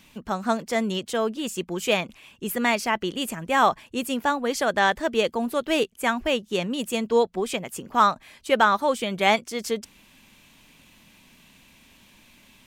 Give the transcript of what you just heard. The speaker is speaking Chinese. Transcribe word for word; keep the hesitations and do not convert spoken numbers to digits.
彭亨珍妮州议席补选。伊斯麦沙比利强调，以警方为首的特别工作队将会严密监督补选的情况，确保候选人支持